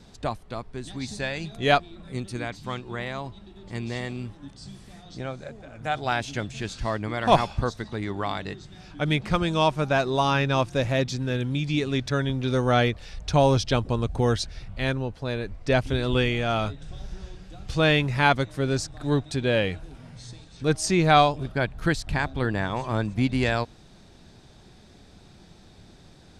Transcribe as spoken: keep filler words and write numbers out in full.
stuffed up, as we say. Yep. Into that front rail, and then, you know, that, that last jump's just hard, no matter oh. how perfectly you ride it. I mean, coming off of that line off the hedge and then immediately turning to the right, tallest jump on the course. Animal Planet definitely uh, playing havoc for this group today. Let's see how... We've got Chris Kapler now on V D L.